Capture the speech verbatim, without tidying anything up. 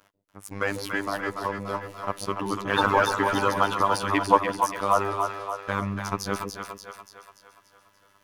Das Mainstream angekommen, ne? Absolut. Ja, ich habe auch das Gefühl, dass manchmal auch so Hip-Hop jetzt gerade, ähm, das hat